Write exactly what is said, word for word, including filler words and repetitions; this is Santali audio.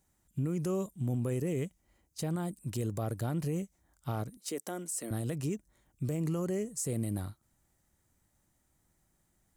ᱱᱩᱭ ᱫᱚ ᱢᱩᱢᱵᱟᱭ ᱨᱮ ᱪᱟᱱᱟᱪ ᱜᱮᱞᱵᱟᱨ ᱜᱟᱱ ᱨᱮ ᱟᱨ ᱪᱮᱛᱟᱱ ᱥᱮᱬᱟᱭ ᱞᱟᱹᱜᱤᱫ ᱵᱮᱝᱜᱟᱞᱳᱨ ᱮ ᱥᱮᱱ ᱮᱱᱟ ᱾